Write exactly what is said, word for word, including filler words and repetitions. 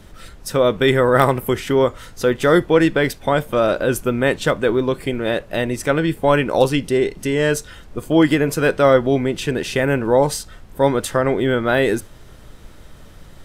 to uh, be around for sure. So Joe Bodybaggs Pyfer is the matchup that we're looking at, and he's going to be fighting Ozzy D Diaz. Before we get into that though, I will mention that Shannon Ross from Eternal M M A is